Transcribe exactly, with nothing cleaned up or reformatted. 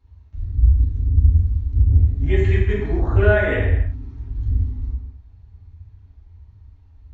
Если ты глухая,